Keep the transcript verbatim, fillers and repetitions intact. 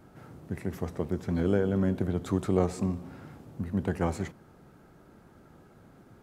wirklich fast traditionelle Elemente wieder zuzulassen, mich mit der klassischen